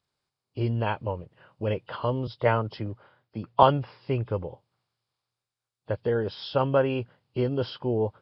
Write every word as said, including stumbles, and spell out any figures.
in that moment, when it comes down to the unthinkable, that there is somebody in the school